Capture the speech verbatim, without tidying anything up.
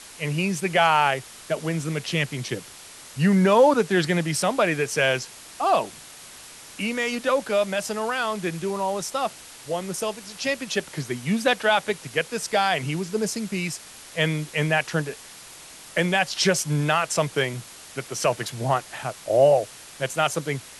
and he's the guy that wins them a championship, you know that there's going to be somebody that says, oh, Ime Udoka messing around and doing all this stuff won the Celtics a championship because they used that draft pick to get this guy, and he was the missing piece, and and that turned it. And that's just not something that the Celtics want at all. That's not something